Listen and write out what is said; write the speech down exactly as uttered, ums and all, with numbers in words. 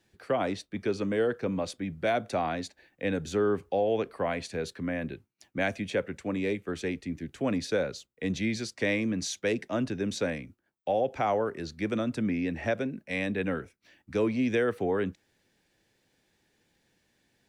Christ because America must be baptized and observe all that Christ has commanded. Matthew chapter twenty-eight, verse eighteen through twenty says, And Jesus came and spake unto them, saying, All power is given unto me in heaven and in earth. Go ye therefore and